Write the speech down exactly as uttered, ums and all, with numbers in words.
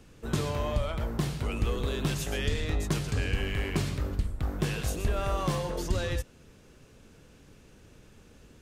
Where loneliness fades to pain, there's no place.